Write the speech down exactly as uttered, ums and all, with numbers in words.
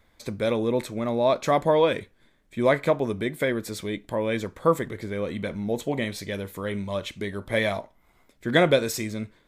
To bet a little to win a lot, try parlay. If you like a couple of the big favorites this week, parlays are perfect because they let you bet multiple games together for a much bigger payout. If you're going to bet this season,